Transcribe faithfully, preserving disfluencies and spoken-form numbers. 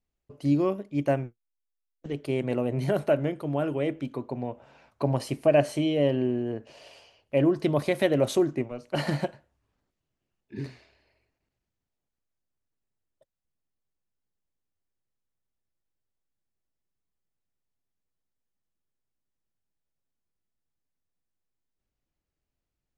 contigo y también de que me lo vendieron también como algo épico, como, como si fuera así el, el último jefe de los últimos.